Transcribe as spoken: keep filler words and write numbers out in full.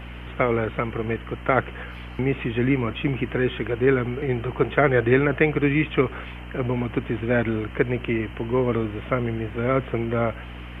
stavljajo sam promet kot tak. Mi si želimo čim hitrejšega dela in dokončanja del na tem krožišču. Bomo tudi izvedli kar nekaj pogovorov z samim izvajalcem, da